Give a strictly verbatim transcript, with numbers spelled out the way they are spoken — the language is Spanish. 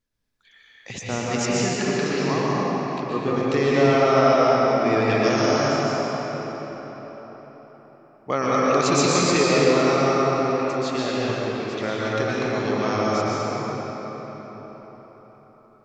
Esta decisión que hemos tomado, que propiamente era con videollamadas. Bueno, no, no sé si considerarla social, porque pues realmente eran como llamadas, ¿no?